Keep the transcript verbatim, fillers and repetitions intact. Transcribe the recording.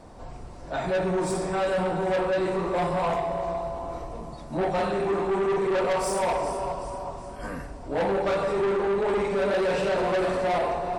أحمده سبحانه هو الملك القهار مقلب القلوب والأبصار ومقدر الأمور كما يشاء ويختار.